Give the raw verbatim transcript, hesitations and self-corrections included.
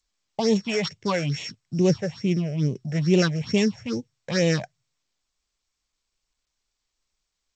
uns dias depois do assassínio de Villavicencio, uh,